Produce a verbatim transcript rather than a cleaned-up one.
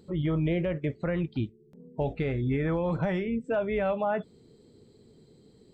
You need a different की। Okay ये वो गाइस, अभी हम आज